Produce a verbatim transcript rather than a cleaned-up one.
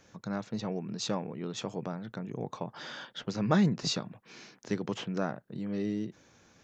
跟大家分享我们的项目，有的小伙伴是感觉我靠，是不是在卖你的项目？这个不存在，因为